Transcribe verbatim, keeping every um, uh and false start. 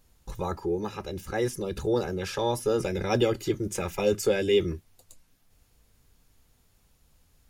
Im Hochvakuum hat ein freies Neutron eine Chance, seinen radioaktiven Zerfall zu erleben.